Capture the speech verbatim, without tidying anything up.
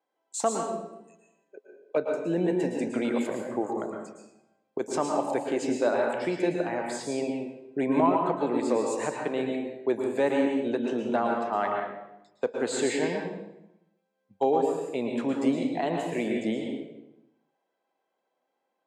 some, but limited degree of improvement. With some of the cases that I have treated, I have seen remarkable results happening with very little downtime. The precision, both in two D and three D,